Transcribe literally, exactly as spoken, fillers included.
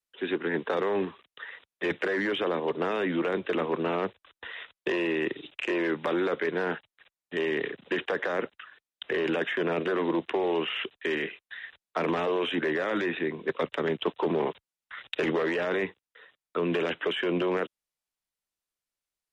que se presentaron eh, previos a la jornada y durante la jornada, eh, que vale la pena eh, destacar eh, el accionar de los grupos eh, armados ilegales en departamentos como el Guaviare, donde la explosión de un